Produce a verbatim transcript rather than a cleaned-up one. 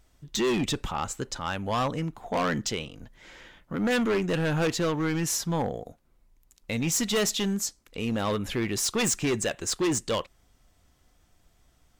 do to pass the time while in quarantine, remembering that her hotel room is small. Any suggestions? Email them through to squizkids at the squiz dot com.